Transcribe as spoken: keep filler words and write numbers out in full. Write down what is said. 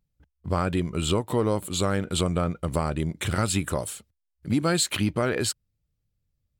Wadim Sokolow sein, sondern Wadim Krasikow. Wie bei Skripal es